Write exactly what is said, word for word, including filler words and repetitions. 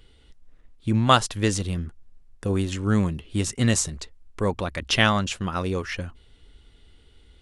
You must visit him. Though he is ruined, he is innocent, broke like a challenge from Alyosha.